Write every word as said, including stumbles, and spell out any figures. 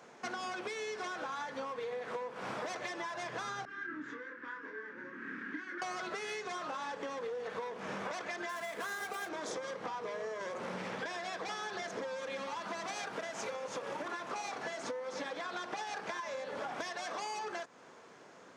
No olvido al año viejo, porque me ha dejado un usurpador. No olvido al año viejo, porque me ha dejado un usurpador. Me dejó al espurio, al poder precioso, una corte sucia y a la puerca él. Me dejó una...